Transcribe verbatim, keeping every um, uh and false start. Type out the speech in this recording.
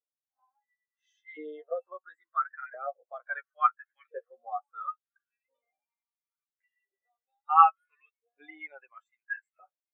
Și vreau să vă prezint parcarea, o parcare foarte, foarte frumoasă. Absolut plină de mașini Tesla.